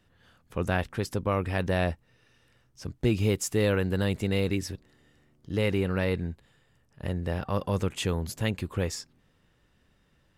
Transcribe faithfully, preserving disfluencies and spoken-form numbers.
for that. Crystal Berg had uh, some big hits there in the nineteen eighties with Lady in Red and, and uh, other tunes. Thank you, Chris.